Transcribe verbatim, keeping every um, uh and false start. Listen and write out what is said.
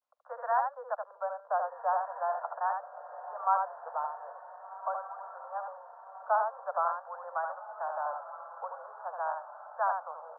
چترال کے تقریباً ساڑھے چار ہزار افراد کی یہ مادری زبان ہے اور پوری دنیا میں قاری زبان بولنے والوں کی تعداد انیس ہزار چار سو ہے۔